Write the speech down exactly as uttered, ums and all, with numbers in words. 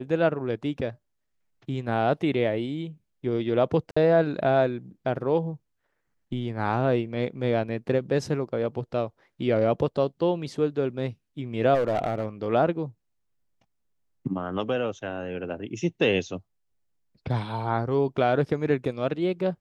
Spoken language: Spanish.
el de la ruletica. Y nada, tiré ahí. Yo, yo le aposté al, al, al rojo. Y nada, y me, me gané tres veces lo que había apostado. Y había apostado todo mi sueldo del mes. Y mira, ahora, ahora ando largo. Mano, pero, o sea, de verdad, hiciste eso. Claro, claro, es que mira, el que no arriesga